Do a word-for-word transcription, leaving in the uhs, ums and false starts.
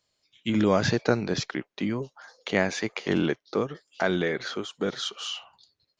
Y lo hace tan descriptivo que hace que el lector, al leer sus versos